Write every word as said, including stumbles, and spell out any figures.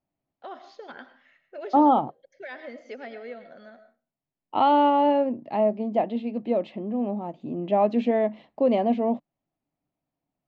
哦，是吗？为什么嗯突然很喜欢游泳了呢？啊，哎呀，跟你讲，这是一个比较沉重的话题，你知道，就是过年的时候。